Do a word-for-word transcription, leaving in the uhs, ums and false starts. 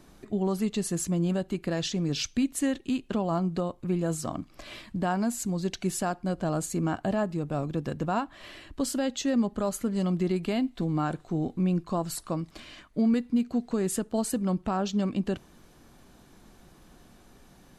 Ulozi će se smenjivati Krešimir Špicer i Rolando Villazon. Danas muzički sat na talasima Radio Beograda dva posvećujemo proslavljenom dirigentu Marku Minkovskom, umetniku koji je sa posebnom pažnjom interpretirao